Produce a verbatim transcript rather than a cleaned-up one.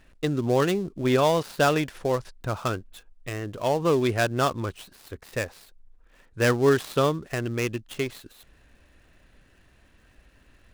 In the morning we all sallied forth to hunt, and although we had not much success, there were some animated chases.